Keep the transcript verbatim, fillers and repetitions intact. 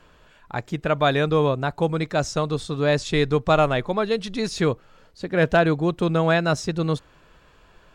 aqui trabalhando na comunicação do Sudoeste do Paraná. E como a gente disse, o secretário Guto não é nascido no